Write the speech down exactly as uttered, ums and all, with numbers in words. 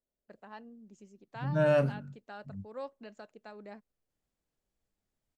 bertahan di sisi kita Bener. saat kita terpuruk dan saat kita udah